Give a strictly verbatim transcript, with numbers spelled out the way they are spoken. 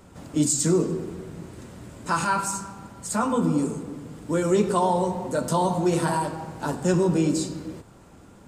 It's true. Perhaps some of you will recall the talk we had at Pebble Beach